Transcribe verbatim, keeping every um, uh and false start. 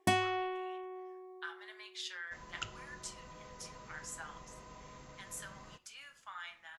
I'm going to make sure that we're tuned into ourselves. And so when we do find that